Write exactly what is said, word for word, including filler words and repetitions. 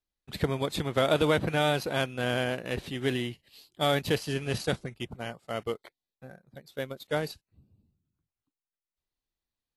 to come and watch some of our other webinars, and uh, if you really are interested in this stuff, then keep an eye out for our book. Uh, thanks very much, guys.